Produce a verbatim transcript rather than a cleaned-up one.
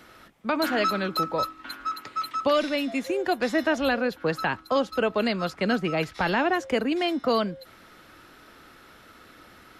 Vamos allá con el cuco. Por veinticinco pesetas la respuesta. Os proponemos que nos digáis palabras que rimen con